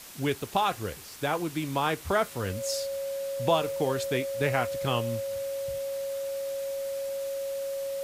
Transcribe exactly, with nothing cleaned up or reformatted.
with the Padres. That would be my preference. But, of course, they, they have to come